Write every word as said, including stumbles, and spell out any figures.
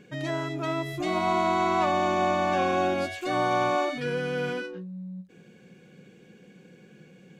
Can the floods drown it?